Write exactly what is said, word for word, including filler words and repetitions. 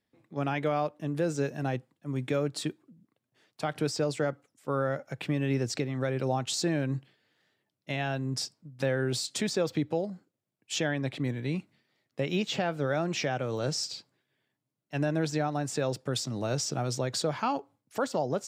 when I go out and visit and I and we go to talk to a sales rep for a community that's getting ready to launch soon, and there's two salespeople sharing the community. They each have their own shadow list, and then there's the online salesperson list. And I was like, so how? First of all, let's